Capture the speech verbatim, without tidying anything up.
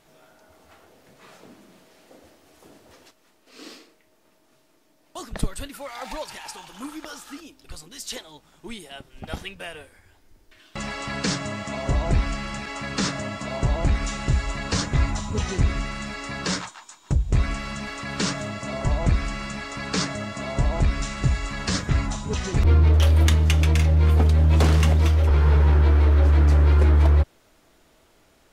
Welcome to our twenty-four hour broadcast of the Movie Buzz theme, because on this channel, we have nothing better.